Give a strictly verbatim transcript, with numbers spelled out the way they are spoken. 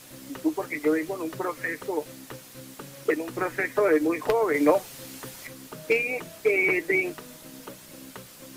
porque yo vengo en un proceso, en un proceso de muy joven, ¿no? Y eh, de